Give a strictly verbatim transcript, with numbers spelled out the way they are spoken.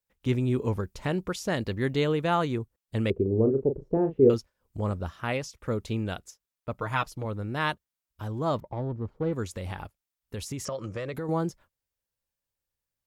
giving you over ten percent of your daily value and making wonderful pistachios one of the highest protein nuts. But perhaps more than that, I love all of the flavors they have. Their sea salt and vinegar ones